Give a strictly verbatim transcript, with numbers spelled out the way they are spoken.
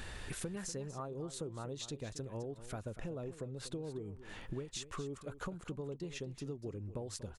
Finessing, I also managed to get an old feather pillow from the storeroom, which proved a comfortable addition to the wooden bolster.